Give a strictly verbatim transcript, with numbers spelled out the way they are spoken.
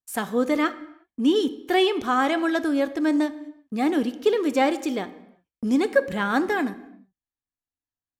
സഹോദരാ, നീ ഇത്രയും ഭാരമുള്ളത് ഉയർത്തുമെന്ന് ഞാൻ ഒരിക്കലും വിചാരിച്ചില്ല. നിനക്ക് ഭ്രാന്താണ്.